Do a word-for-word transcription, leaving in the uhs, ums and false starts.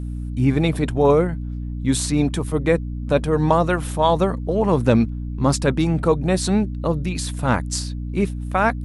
Even if it were, you seem to forget that her mother, father, all of them must have been cognizant of these facts, if facts